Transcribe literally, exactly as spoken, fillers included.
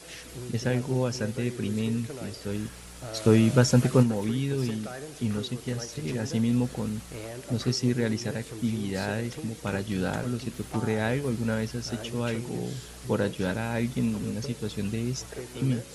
Es algo bastante deprimente, estoy, estoy bastante conmovido y, y no sé qué hacer. Asimismo, con, no sé si realizar actividades como para ayudarlo. ¿Se te ocurre algo? ¿Alguna vez has hecho algo por ayudar a alguien en una situación de esta? Dime.